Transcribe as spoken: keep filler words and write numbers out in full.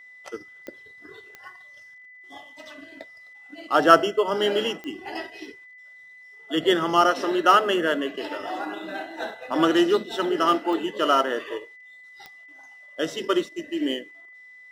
आजादी तो हमें मिली थी, लेकिन हमारा संविधान नहीं रहने के कारण हम अंग्रेजों के संविधान को ही चला रहे थे। ऐसी परिस्थिति में